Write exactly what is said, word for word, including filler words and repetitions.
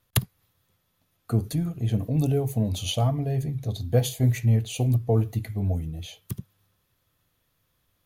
Cultuur is een onderdeel van onze samenleving dat het best functioneert zonder politieke bemoeienis.